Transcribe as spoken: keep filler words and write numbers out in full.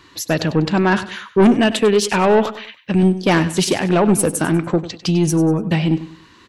es weiter runter macht und natürlich auch ähm, ja, sich die Glaubenssätze anguckt, die so dahinter